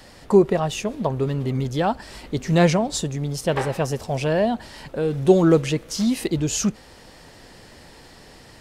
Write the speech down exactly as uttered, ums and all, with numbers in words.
Coopération dans le domaine des médias est une agence du ministère des Affaires étrangères euh, dont l'objectif est de soutenir